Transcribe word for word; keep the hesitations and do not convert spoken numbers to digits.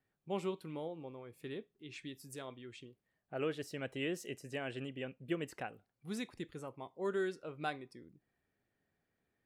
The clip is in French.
Bonjour tout le monde, mon nom est Philippe et je suis étudiant en biochimie. Allô, je suis Mathéus, étudiant en génie bio- biomédical. Vous écoutez présentement Orders of Magnitude.